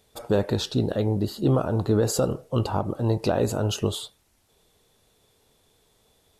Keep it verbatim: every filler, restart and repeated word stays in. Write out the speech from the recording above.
Kraftwerke stehen eigentlich immer an Gewässern und haben einen Gleisanschluss.